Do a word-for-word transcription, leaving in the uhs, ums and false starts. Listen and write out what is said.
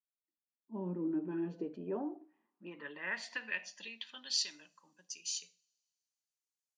Ofrûne woansdeitejûn wie de lêste wedstriid fan de simmerkompetysje.